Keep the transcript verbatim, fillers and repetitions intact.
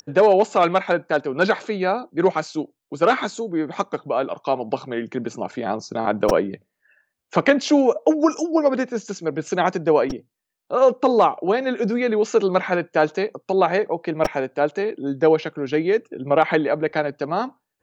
الدواء وصل على المرحلة الثالثة ونجح فيها بيروح على السوق، وإذا راح على السوق بيحقق بقى الأرقام الضخمة اللي الكل بيصنع فيها عن الصناعة الدوائية. فكنت شو أول أول ما بديت أستثمر بالصناعات الدوائية اطلع وين الأدوية اللي وصلت للمرحلة الثالثة، اطلع هيك أوكي المرحلة الثالثة الدواء شكله جيد، المراحل اللي قبلها كانت تمام،